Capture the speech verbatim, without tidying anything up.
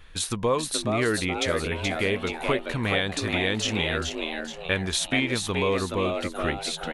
As the boats neared each other, he gave a quick command to the engineer, and the speed of the motorboat decreased.